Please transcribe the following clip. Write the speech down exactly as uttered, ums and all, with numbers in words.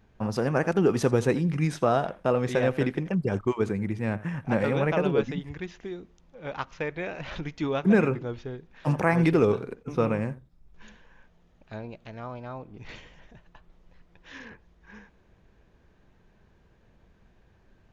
Nah, maksudnya mereka tuh nggak bisa bahasa Inggris, Pak. Kalau Iya, misalnya tapi Filipina kan jago bahasa Inggrisnya. Nah, atau yang enggak mereka kalau tuh nggak bahasa bisa. Inggris tuh eh, aksennya lucu banget Bener, gitu, nggak bisa empreng nggak bisa gitu loh ditebak. Mm-mm. suaranya. I I know, I know.